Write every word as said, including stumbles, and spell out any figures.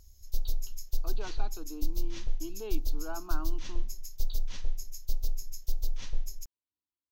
Ọjọ́ Saturday ni ilé ìtura máa ń kún.